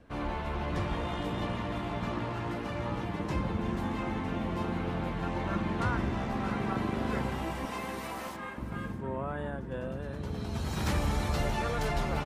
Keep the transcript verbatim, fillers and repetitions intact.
Buaya guys.